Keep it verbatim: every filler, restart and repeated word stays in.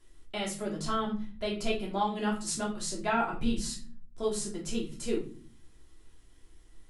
As for the time, they'd taken long enough to smoke a cigar apiece, close to the teeth, too.